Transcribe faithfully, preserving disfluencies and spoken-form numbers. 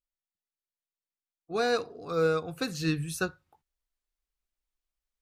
Ouais, euh, en fait, j'ai vu ça.